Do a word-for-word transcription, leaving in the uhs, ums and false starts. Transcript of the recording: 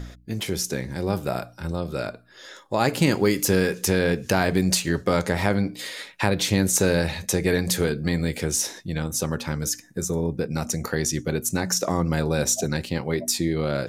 Interesting. I love that. I love that. Well, I can't wait to to dive into your book. I haven't had a chance to to get into it, mainly because, you know, summertime is is a little bit nuts and crazy, but it's next on my list, and I can't wait to uh,